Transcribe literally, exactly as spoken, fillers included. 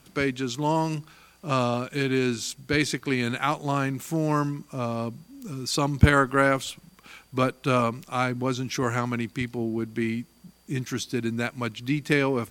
pages long. Uh, it is basically in outline form, uh, some paragraphs, but um, I wasn't sure how many people would be interested in that much detail. If